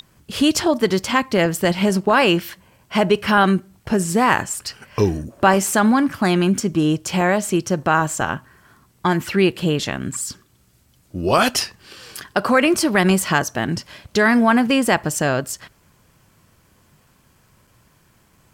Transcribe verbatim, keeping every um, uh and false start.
he told the detectives that his wife had become possessed oh. by someone claiming to be Teresita Basa on three occasions. What? According to Remy's husband, during one of these episodes,